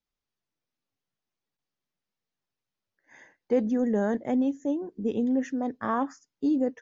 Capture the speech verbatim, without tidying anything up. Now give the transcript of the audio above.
"Did you learn anything?" the Englishman asked, eager